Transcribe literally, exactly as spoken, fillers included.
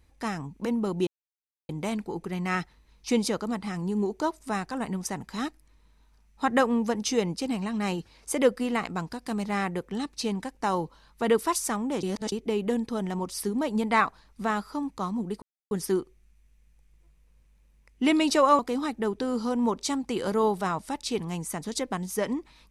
cảng bên bờ biển đen của Ukraine, chuyên chở các mặt hàng như ngũ cốc và các loại nông sản khác. Hoạt động vận chuyển trên hành lang này sẽ được ghi lại bằng các camera được lắp trên các tàu và được phát sóng để thấy đây đơn thuần là một sứ mệnh nhân đạo và không có mục đích quân sự. Liên minh châu Âu có kế hoạch đầu tư hơn một trăm tỷ euro vào phát triển ngành sản xuất chất bán dẫn